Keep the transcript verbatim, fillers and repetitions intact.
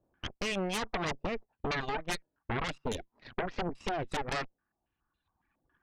и не платить налоги в России. В общем, все эти вот